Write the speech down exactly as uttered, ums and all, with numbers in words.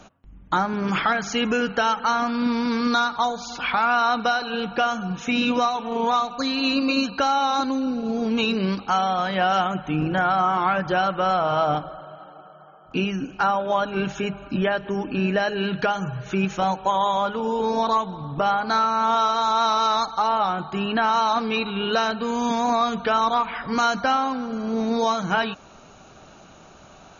أم حسبت أن أصحاب الكهف والرقيم كانوا من آياتنا عجبا إذ أوى الفتية إلى الكهف فقالوا ربنا آتنا من لدنك رحمة وهيئ